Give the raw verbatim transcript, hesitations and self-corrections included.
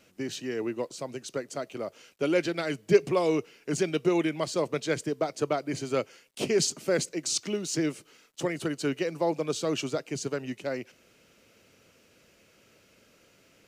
this year. We've got something spectacular. The legend that is Diplo is in the building. Myself, Majestic, back to back. This is a Kiss Fest exclusive twenty twenty-two. Get involved on the socials at Kiss F M U K.